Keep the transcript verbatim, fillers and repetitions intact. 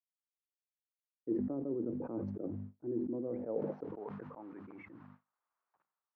His father was a pastor and his mother helped support the congregation.